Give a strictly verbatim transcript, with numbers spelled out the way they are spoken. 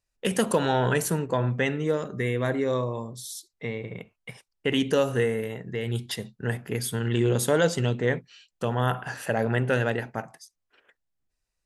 Esto es como, es un compendio de varios eh, escritos de, de Nietzsche. No es que es un libro solo, sino que toma fragmentos de varias partes.